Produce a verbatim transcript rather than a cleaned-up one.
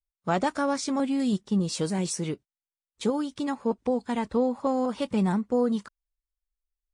和田川下流域に所在する。町域の北方から東方を経て南方に